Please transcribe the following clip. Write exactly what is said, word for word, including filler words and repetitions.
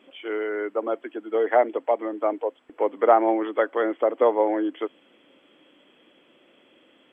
do mety. Kiedy dojechałem, to padłem tam pod, pod bramą, że tak powiem, startową i przez